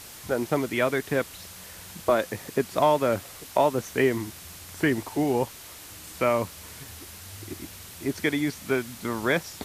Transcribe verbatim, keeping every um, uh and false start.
than some of the other tips, but it's all the all the same same cool. So it's going to use the, the wrist